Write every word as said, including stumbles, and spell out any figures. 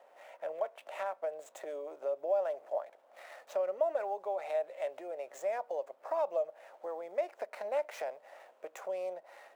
and what happens to the boiling point. So in a moment we'll go ahead and do an example of a problem where we make the connection between